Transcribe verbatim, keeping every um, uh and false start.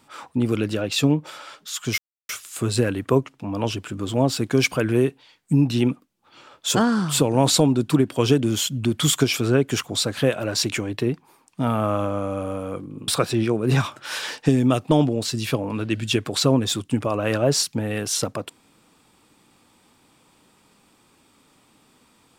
au niveau de la direction, ce que je faisais à l'époque, bon, maintenant j'ai plus besoin, c'est que je prélevais une dîme sur, ah. sur l'ensemble de tous les projets, de, de tout ce que je faisais, que je consacrais à la sécurité. Euh, stratégie, on va dire. Et maintenant, bon, c'est différent. On a des budgets pour ça, on est soutenu par l'A R S, mais ça n'a pas tout.